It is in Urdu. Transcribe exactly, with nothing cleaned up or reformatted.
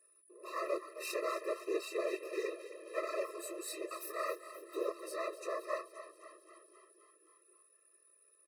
بھارت شراکت ایشیائی کھیل برائے خصوصی افراد دو ہزار چودہ